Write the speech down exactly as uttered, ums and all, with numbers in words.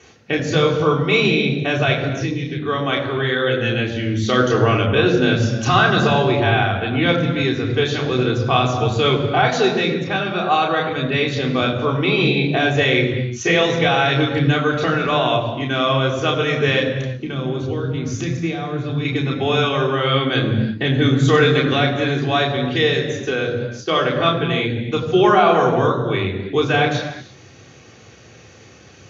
And so for me, as I continue to grow my career, and then as you start to run a business, time is all we have, and you have to be as efficient with it as possible. So I actually think it's kind of an odd recommendation, but for me, as a sales guy who can never turn it off, you know, as somebody that, you know, was working sixty hours a week in the boiler room and, and who sort of neglected his wife and kids to start a company, the four-hour work week was actually